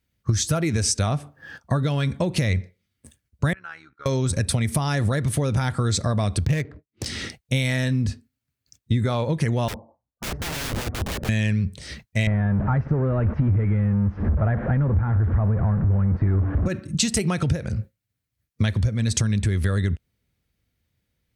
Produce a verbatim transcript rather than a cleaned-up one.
who study this stuff are going, okay, Brandon Aiyuk goes at twenty-five right before the Packers are about to pick. And you go, okay, well, and and I still really like T. Higgins, but I, I know the Packers probably aren't going to. But just take Michael Pittman. Michael Pittman has turned into a very good